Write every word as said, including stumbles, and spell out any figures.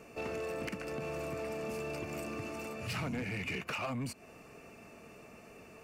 자네에게 감사.